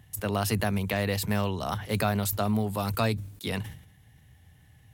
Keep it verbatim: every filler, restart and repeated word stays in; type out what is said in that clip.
sitä, minkä edes me ollaan, eikä ainoastaan muu, vaan kaikkien